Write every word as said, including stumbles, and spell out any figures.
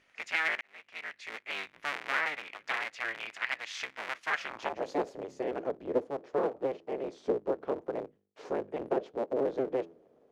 vegetarian, and they cater to a variety of dietary needs. I had a super refreshing ginger sesame salmon, a beautiful trout dish, and a super comforting shrimp and vegetable orzo dish.